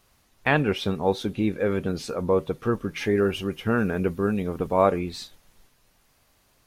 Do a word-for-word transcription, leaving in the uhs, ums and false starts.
Anderson also gave evidence about the perpetrators' return and the burning of the bodies.